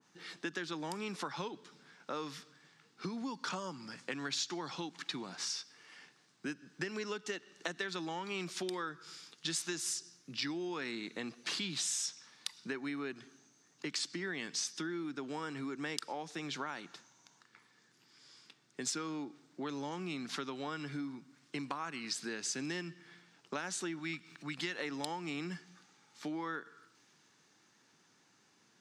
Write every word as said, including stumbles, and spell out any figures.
that there's a longing for hope of who will come and restore hope to us. Then we looked at, at there's a longing for just this joy and peace that we would experience through the one who would make all things right. And so we're longing for the one who embodies this. And then lastly, we, we get a longing for